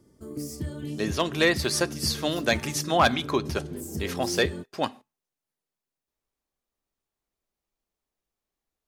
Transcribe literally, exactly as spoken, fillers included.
Les Anglais se satisfont d'un glissement à mi-côte. Les Français, point.